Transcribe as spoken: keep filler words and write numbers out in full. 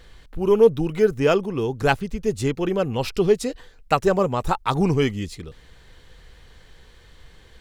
পুরনো দুর্গের দেয়ালগুলো গ্রাফিতিতে যে পরিমাণ নষ্ট হয়েছে তাতে আমার মাথা আগুন হয়ে গিয়েছিল।